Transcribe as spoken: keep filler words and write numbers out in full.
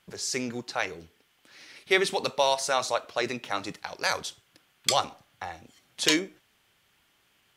with a single tail. Here is what the bar sounds like played and counted out loud. One and two,